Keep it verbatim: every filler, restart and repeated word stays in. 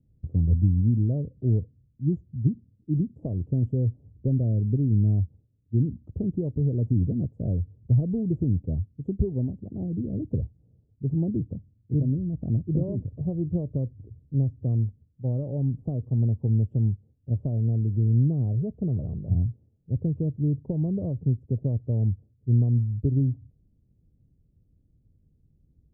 från vad du gillar. Och just ditt, i ditt fall kanske den där bruna, det tänker jag på hela tiden, att så här, det här borde funka. Och så provar man att nej, det gör inte det. Då får man byta. I, är något annat idag har vi pratat nästan bara om färgkombinationer som där färgerna ligger i närheten av varandra. Ja. Jag tänker att vi i ett kommande avsnitt ska prata om hur man bryter